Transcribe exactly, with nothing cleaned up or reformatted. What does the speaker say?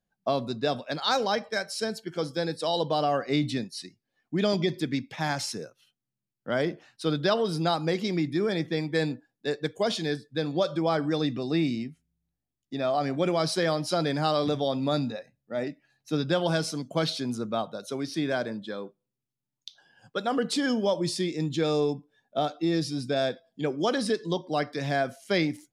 of the devil. And I like that sense because then it's all about our agency. We don't get to be passive, right? So the devil is not making me do anything. Then the, the question is, then what do I really believe? You know, I mean, what do I say on Sunday and how do I live on Monday, right? So the devil has some questions about that. So we see that in Job. But number two, what we see in Job uh, is, is that, you know, what does it look like to have faith